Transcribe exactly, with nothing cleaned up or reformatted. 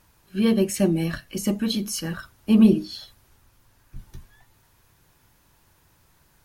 Vit avec sa mère et sa petite sœur, Emily.